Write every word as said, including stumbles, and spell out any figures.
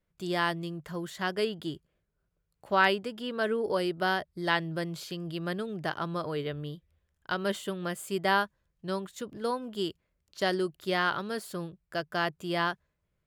ꯇꯤꯌꯥ ꯅꯤꯡꯊꯧ ꯁꯥꯒꯩꯒꯤ ꯈ꯭ꯋꯥꯏꯗꯒꯤ ꯃꯔꯨꯑꯣꯏꯕ ꯂꯥꯟꯕꯟꯁꯤꯡꯒꯤ ꯃꯅꯨꯡꯗ ꯑꯃ ꯑꯣꯏꯔꯝꯃꯤ ꯑꯃꯁꯨꯡ ꯃꯁꯤꯗ ꯅꯣꯡꯆꯨꯞꯂꯣꯝꯒꯤ ꯆꯥꯂꯨꯀ꯭ꯌ ꯑꯃꯁꯨꯡ ꯀꯀꯇꯤꯌꯥ